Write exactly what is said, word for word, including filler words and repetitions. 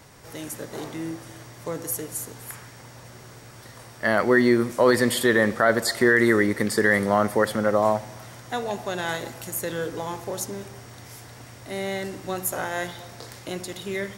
things that they do for the citizens. Uh, were you always interested in private security, or were you considering law enforcement at all? At one point I considered law enforcement, and once I entered here,